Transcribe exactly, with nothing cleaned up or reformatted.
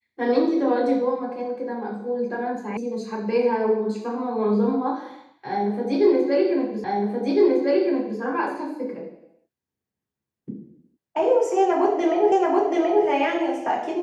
فإن أنتِ تقعدي جوّه مكان كده مقفول تَمَن ساعات أنتِ مش حاباها ومش فاهمة معظمها، آآ فدي بالنسبة لي كانت بص آآ فدي بالنسبة لي كانت بصراحة أسخف فكرة. أيوه، بس هي لابد منها لابد منها يعني، أصل أكيد